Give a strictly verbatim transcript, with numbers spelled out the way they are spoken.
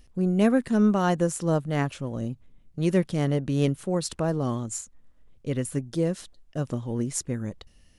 We never come by this love naturally, neither can it be enforced by laws. It is the gift of the Holy Spirit.